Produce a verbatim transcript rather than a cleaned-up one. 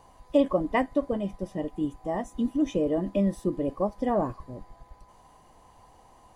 El contacto con estos artistas influyeron en su precoz trabajo.